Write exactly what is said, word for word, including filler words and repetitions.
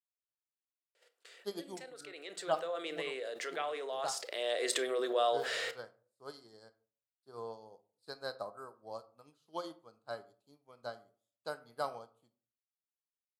Nintendo's getting into it though. I mean, they uh, Dragalia Lost uh, is doing really well. 对对，所以就现在导致我能说一部分泰语，听一部分泰语，但是你让我去